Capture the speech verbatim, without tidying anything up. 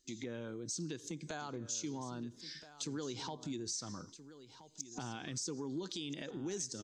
you go, and something to think about and chew on to really help you this summer. Uh, and so we're looking at wisdom